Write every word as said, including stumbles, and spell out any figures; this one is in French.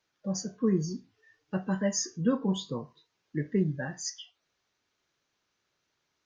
Dans sa poésie apparaissent deux constantes, le Pays basque.